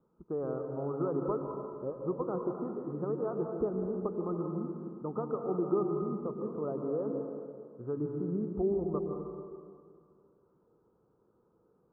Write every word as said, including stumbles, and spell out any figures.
C'était euh, mon jeu à l'époque. Euh, je veux pas quand j'étais kid, j'ai jamais été capable de terminer Pokémon Ruby. Donc quand Omega Ruby est sorti sur la D S, je l'ai fini pour me